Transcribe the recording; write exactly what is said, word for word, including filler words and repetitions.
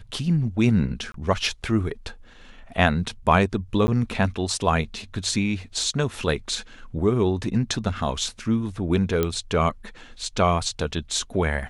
keen wind rushed through it, and by the blown candle's light he could see snowflakes whirled into the house through the window's dark, star-studded square.